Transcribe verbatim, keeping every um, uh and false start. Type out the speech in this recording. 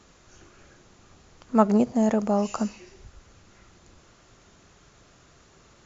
магнитная рыбалка